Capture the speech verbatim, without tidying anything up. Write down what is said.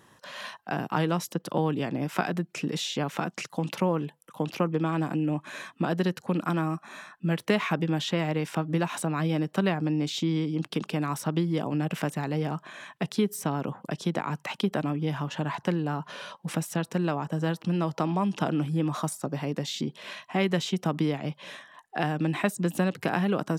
I lost it all، يعني فقدت الأشياء، فقدت الكنترول. الكنترول بمعنى أنه ما قدرت تكون أنا مرتاحة بمشاعري، فبلحظة معينة طلع مني شيء يمكن كان عصبية أو نرفز عليها، أكيد صاروا، أكيد قعدت حكيت أنا وياها وشرحت لها وفسرت لها واعتذرت منها وطمنتها أنه هي ما خاصة بهيدا الشيء، هيدا الشيء طبيعي. منحس بالذنب كأهل وقت